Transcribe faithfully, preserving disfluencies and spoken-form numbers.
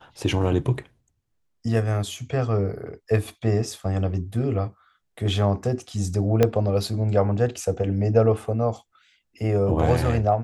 ces gens-là à l'époque. Il y avait un super euh, F P S, enfin il y en avait deux là, que j'ai en tête qui se déroulaient pendant la Seconde Guerre mondiale qui s'appelle Medal of Honor et euh, Brother Ouais, in Arms.